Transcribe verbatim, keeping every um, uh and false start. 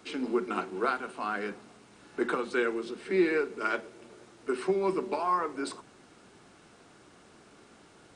would not ratify it because there was a fear that before the bar of this